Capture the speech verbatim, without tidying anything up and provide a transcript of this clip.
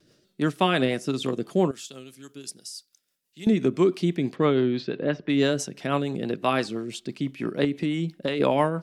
Your finances are the cornerstone of your business. You need the bookkeeping pros at S B S Accounting and Advisors to keep your A P, A R,